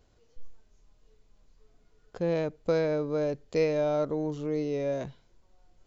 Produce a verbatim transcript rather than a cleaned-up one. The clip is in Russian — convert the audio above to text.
кпвт оружие